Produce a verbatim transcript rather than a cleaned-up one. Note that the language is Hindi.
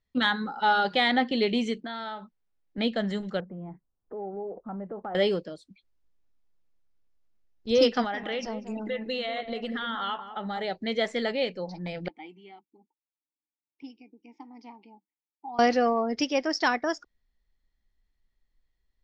मैम क्या है ना कि लेडीज इतना नहीं कंज्यूम करती हैं, तो वो हमें तो फायदा ही होता है उसमें। ये एक ठीक है, हमारा समझ ट्रेड आ गया। सीक्रेट भी है, लेकिन हाँ आप हमारे अपने जैसे लगे तो हमने बता ही दिया आपको। ठीक है, ठीक है, समझ आ गया। और अ, ठीक है, तो स्टार्टर्स